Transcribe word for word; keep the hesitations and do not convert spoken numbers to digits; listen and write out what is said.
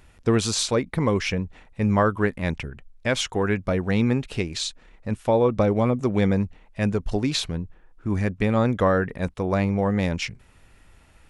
There was a slight commotion, and Margaret entered, escorted by Raymond Case, and followed by one of the women and the policeman who had been on guard at the Langmore mansion.